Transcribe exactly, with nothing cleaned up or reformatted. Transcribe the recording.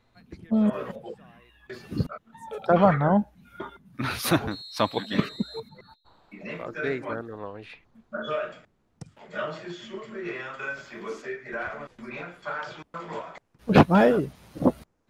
Hum. Tava não. Só um pouquinho. Só três anos longe. Mas olha, não se surpreenda se você virar uma figurinha fácil no bloco. Poxa, vai.